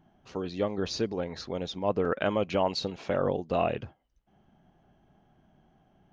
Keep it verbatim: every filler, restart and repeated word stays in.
for his younger siblings when his mother, Emma Johnson Farrell, died.